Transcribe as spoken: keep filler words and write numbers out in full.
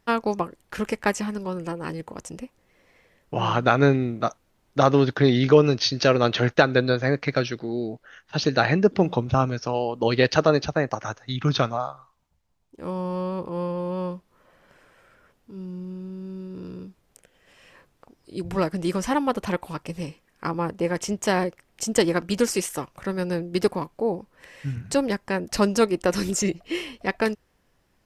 하고 막 그렇게까지 하는 거는 난 아닐 것 같은데. 와, 음. 나는, 나, 나도 그냥 이거는 진짜로 난 절대 안 된다고 생각해가지고, 사실 나 핸드폰 음. 검사하면서 너 얘 차단해, 차단해, 나, 나, 나 이러잖아. 어, 어, 음, 이 몰라. 근데 이건 사람마다 다를 것 같긴 해. 아마 내가 진짜, 진짜 얘가 믿을 수 있어. 그러면은 믿을 것 같고, 음. 좀 약간 전적이 있다든지, 약간